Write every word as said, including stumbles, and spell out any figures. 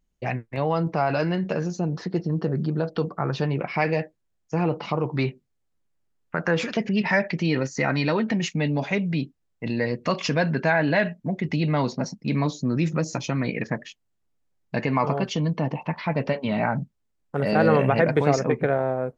يعني هو انت لان انت اساسا فكره ان انت بتجيب لابتوب علشان يبقى حاجه سهل التحرك بيها، فانت مش محتاج تجيب حاجات كتير. بس يعني لو انت مش من محبي التاتش باد بتاع اللاب، ممكن تجيب ماوس مثلا، تجيب ماوس نظيف بس عشان ما يقرفكش. لكن ما اه، اعتقدش ان انت هتحتاج حاجه تانية يعني. انا فعلا ما آه هيبقى بحبش كويس على قوي كده. فكره